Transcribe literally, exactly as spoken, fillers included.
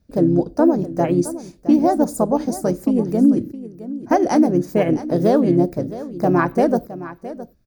كالمؤتمر التعيس في هذا الصباح الصيفي الجميل. هل أنا بالفعل غاوي نكد كما اعتادت